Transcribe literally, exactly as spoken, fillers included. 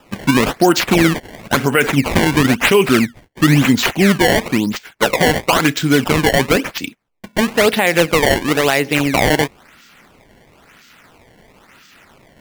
to their sports teams and preventing transgender children from using school bathrooms that corresponded to their gender identity. I'm so tired of utilizing the